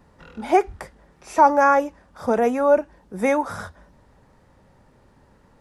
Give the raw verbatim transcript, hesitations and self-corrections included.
Mhic, llongau, chwaraewr, fuwch,